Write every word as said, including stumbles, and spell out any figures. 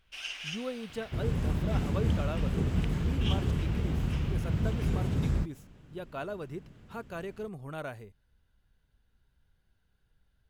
युएईच्या अल Dhafra हवाई तळावर तीन मार्च एकवीस ते सत्तावीस मार्च एकवीस या कालावधीत हा कार्यक्रम होणार आहे.